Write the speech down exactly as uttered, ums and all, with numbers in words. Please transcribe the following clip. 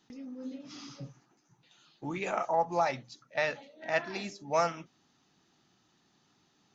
We are obliged at, at least once